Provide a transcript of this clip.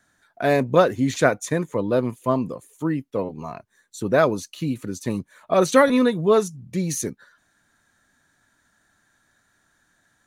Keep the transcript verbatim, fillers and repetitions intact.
And but he shot ten for eleven from the free throw line. So that was key for this team. Uh, the starting unit was decent.